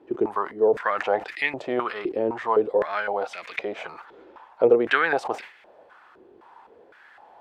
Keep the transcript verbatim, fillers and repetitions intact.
to convert your project into an Android or iOS application. I'm going to be doing this with